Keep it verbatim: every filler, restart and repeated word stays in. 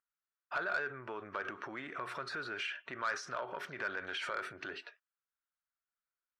Alle Alben wurden bei Dupuis auf Französisch, die meisten auch auf Niederländisch veröffentlicht.